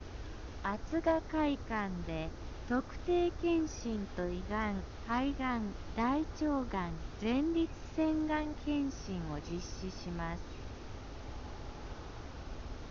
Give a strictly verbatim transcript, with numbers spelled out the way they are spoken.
厚賀会館で特定健診と胃がん、肺がん、大腸がん、前立腺がん検診を実施します。